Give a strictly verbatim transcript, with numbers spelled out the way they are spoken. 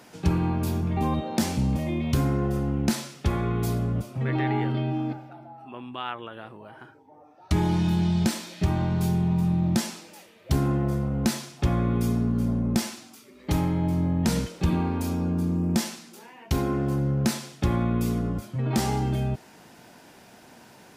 Material bomber लगा हुआ है।